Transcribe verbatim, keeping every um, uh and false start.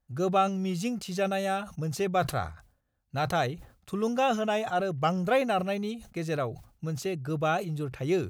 गोबां मिजिं थिजानाया मोनसे बाथ्रा, नाथाय थुलुंगा होनाय आरो बांद्राय नारनायनि गेजेराव मोनसे गोबा इन्जुर थायो।